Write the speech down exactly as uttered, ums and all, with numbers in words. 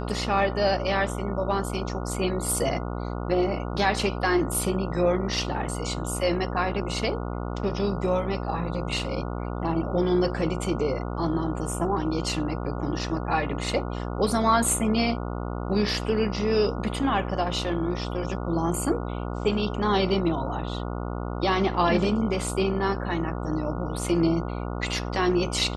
dışarıda eğer senin baban seni çok sevmişse ve gerçekten seni görmüşlerse, şimdi sevmek ayrı bir şey, çocuğu görmek ayrı bir şey. Yani onunla kaliteli anlamda zaman geçirmek ve konuşmak ayrı bir şey. O zaman seni uyuşturucu, bütün arkadaşların uyuşturucu kullansın, seni ikna edemiyorlar. Yani Evet. ailenin desteğinden kaynaklanıyor bu, seni küçükten yetişkin